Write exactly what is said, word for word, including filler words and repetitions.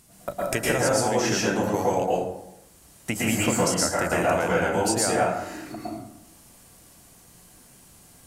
Keď teraz hovoríš jednoducho o tých východiskách tej dátovej revolúcie,